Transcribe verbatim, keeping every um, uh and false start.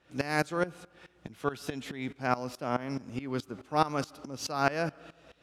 Nazareth in first century Palestine. He was the promised Messiah.